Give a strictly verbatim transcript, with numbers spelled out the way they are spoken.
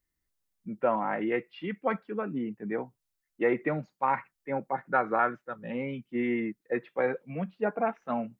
Então, aí é tipo aquilo ali, entendeu? E aí tem uns parques, tem o Parque das Aves também, que é tipo é um monte de atração.